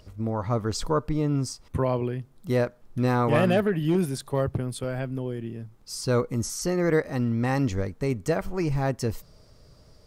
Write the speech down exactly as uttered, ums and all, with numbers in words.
more hover scorpions. Probably. Yep. Now, yeah, um, I never used the scorpion, so I have no idea. So Incinerator and Mandrake, they definitely had to